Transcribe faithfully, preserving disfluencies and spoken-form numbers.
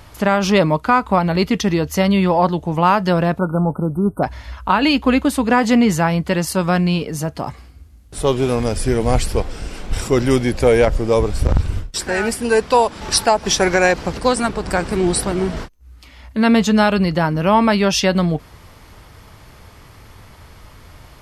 Istražujemo kako analitičari ocenjuju odluku vlade o reprogramu kredita, ali i koliko su građani zainteresovani za to. S obzirom na siromaštvo kod ljudi, to je jako dobra stvar. Šta je, mislim da je to štap i šargarepa. Ko zna pod kakvim uslovima. Na Međunarodni dan Roma još jednom u